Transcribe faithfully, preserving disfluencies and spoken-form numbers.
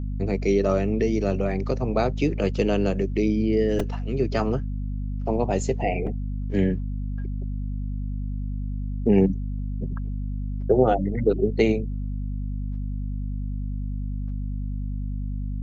Thời kỳ đầu anh đi là đoàn có thông báo trước rồi, cho nên là được đi ờ, thẳng vô trong á, không có phải xếp hàng á. Ừ. Ừ. Đúng rồi, nó được ưu tiên.